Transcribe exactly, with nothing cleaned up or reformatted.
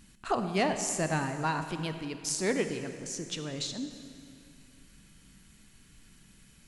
"Oh, yes," said I, laughing at the absurdity of the situation.